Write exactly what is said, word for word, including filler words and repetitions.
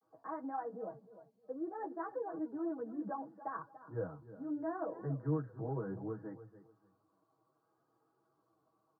I have no idea. But you know exactly what you're doing when you don't stop. Yeah. You know. And George Floyd was a